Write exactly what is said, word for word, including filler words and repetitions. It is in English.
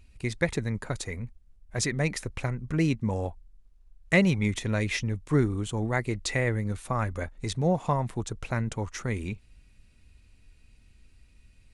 is better than cutting, as it makes the plant bleed more. Any mutilation of bruise or ragged tearing of fibre is more harmful to plant or tree